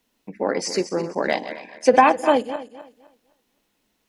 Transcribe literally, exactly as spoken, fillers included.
for is super important. So that's like